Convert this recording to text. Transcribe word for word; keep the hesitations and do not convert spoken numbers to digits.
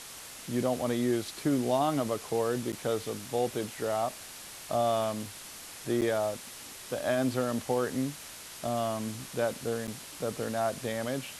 You don't want to use too long of a cord because of voltage drop. Um, the uh, the ends are important, um, that they're in, that they're not damaged.